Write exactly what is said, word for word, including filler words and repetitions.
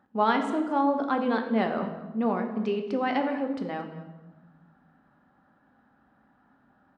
Why so called, I do not know, nor, indeed, do I ever hope to know.